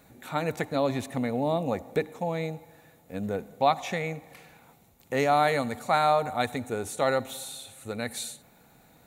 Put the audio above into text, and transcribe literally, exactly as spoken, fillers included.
kind of technologies coming along, like Bitcoin and the blockchain, A I on the cloud. I think the startups for the next